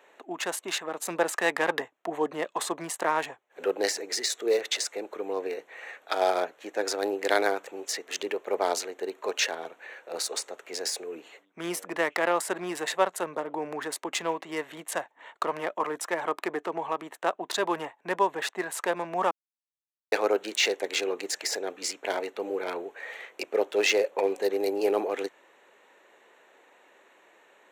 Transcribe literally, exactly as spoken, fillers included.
účasti schwarzenberské gardy, původně osobní stráže. Dodnes existuje v Českém Krumlově a ti takzvaní granátníci vždy doprovázeli tedy kočár z ostatky zesnulých. Míst, kde Karel sedmý ze Schwarzenbergu může spočinout, je více. Kromě orlické hrobky by to mohla být ta u Třeboně nebo ve Štýrském Murau. Jeho rodiče, takže logicky se nabízí právě to Murau, i protože on tedy není jenom orlický.